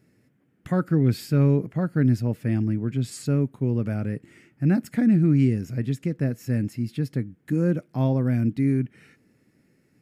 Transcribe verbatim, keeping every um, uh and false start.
Parker was so, Parker and his whole family were just so cool about it. And that's kind of who he is. I just get that sense. He's just a good all-around dude